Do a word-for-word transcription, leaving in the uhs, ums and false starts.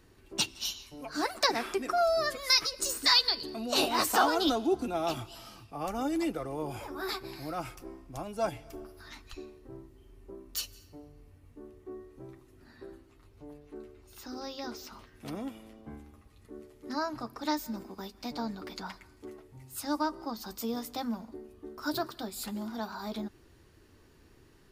あんただってこんなに小さいのに偉そうに。もう動くな。洗えねえだろう。ほら万歳。そういやさ、なんかクラスの子が言ってたんだけど、小学校卒業しても家族と一緒にお風呂入るの